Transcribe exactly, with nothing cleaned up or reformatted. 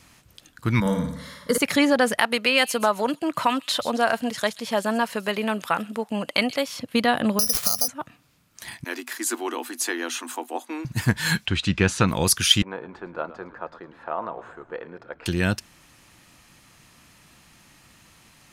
Guten Morgen. Ist die Krise des R B B jetzt überwunden? Kommt unser öffentlich-rechtlicher Sender für Berlin und Brandenburg nun endlich wieder in ruhiges Fahrwasser? Ja, die Krise wurde offiziell ja schon vor Wochen durch die gestern ausgeschiedene Intendantin Katrin Fernau für beendet erklärt.